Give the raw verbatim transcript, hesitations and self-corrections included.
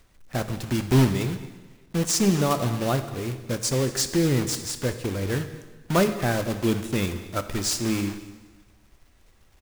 happened to be booming, and it seemed not unlikely that so experienced a speculator might have a good thing up his sleeve.